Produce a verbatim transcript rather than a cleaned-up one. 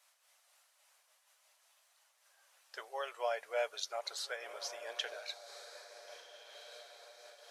The World Wide Web is not the same as the Internet.